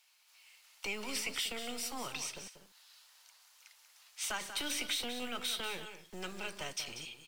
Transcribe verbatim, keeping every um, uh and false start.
તેવું શિક્ષણનો શું અર્થ? સાચું શિક્ષણનું લક્ષણ નમ્રતા છે.